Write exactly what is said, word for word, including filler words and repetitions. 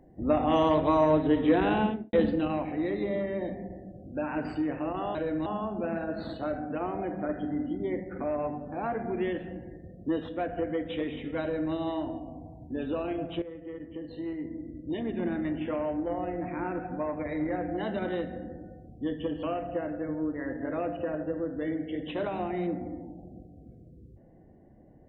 و آغاز جنگ از ناحیه بعثی ها ما و صدام تکلیفی کافر بوده نسبت به کشور ما. لذا این که کسی نمیدونم انشاءالله این حرف واقعیت نداره، یک کساد کرده بود، اعتراض کرده بود به این که چرا این